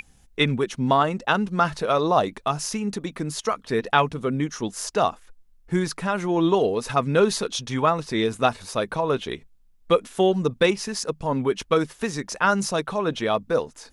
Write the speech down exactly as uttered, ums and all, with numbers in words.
in which mind and matter alike are seen to be constructed out of a neutral stuff, whose causal laws have no such duality as that of psychology, but form the basis upon which both physics and psychology are built.